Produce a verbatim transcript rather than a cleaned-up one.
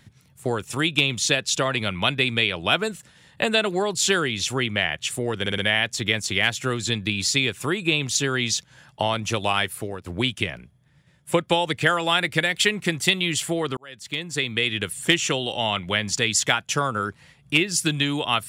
for a three-game set starting on Monday, May eleventh, and then a World Series rematch for the Nats against the Astros in D C, a three-game series on July fourth weekend. Football, the Carolina connection continues for the Redskins. They made it official on Wednesday. Scott Turner is the new offensive